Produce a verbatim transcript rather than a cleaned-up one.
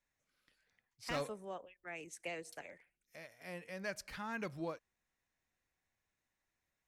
So, half of what we raise goes there. And, and that's kind of what